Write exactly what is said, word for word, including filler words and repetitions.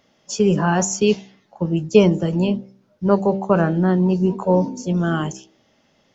kiri hasi ku bigendanye no gukorana n'ibigo by'imari